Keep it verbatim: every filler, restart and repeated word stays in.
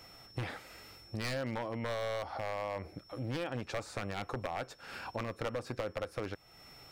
Nie. Nie, m, m, nie je ani čas sa nejako báť. Ono treba si to aj predstaviť, že